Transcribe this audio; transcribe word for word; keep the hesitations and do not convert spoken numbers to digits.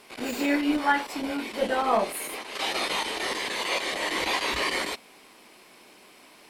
We hear you like to move the dolls.